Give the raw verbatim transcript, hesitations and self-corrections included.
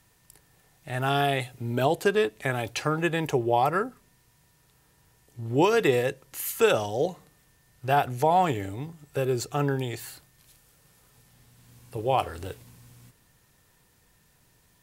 and I melted it and I turned it into water, would it fill that volume that is underneath the water? That